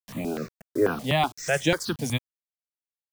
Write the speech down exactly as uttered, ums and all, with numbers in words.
Yeah. Yeah. That juxtaposition